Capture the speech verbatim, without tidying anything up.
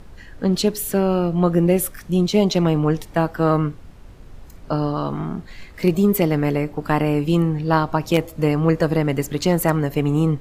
încep să mă gândesc din ce în ce mai mult dacă uh, credințele mele cu care vin la pachet de multă vreme despre ce înseamnă feminin